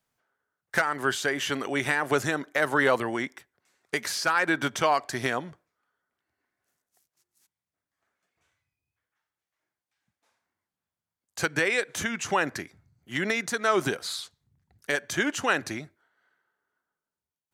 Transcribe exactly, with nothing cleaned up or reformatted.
conversation that we have with him every other week. Excited to talk to him. Today at two twenty, you need to know this. At two twenty,